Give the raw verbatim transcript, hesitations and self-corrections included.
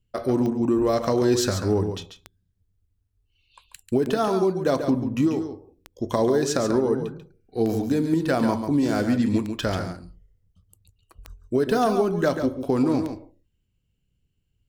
oluguudo lwa Kaweesa Road. Wetanga odda ku ddyo ku Kaweesa Road ovuge mita amakumi abiri mu ttaano. Wetanga odda ku kkono